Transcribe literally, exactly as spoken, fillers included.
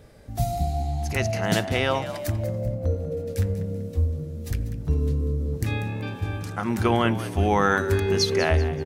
This guy's kind of pale. I'm going for this guy.